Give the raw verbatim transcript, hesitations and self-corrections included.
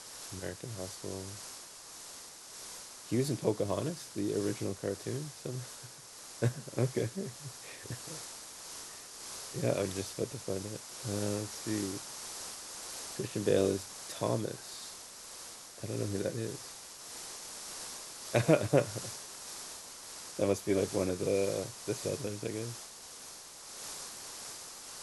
American Hustle. He was in Pocahontas, the original cartoon. Some okay. Yeah, I'm just about to find it. Uh, let's see. Christian Bale is Thomas. I don't know who that is. That must be like one of the the settlers, I guess.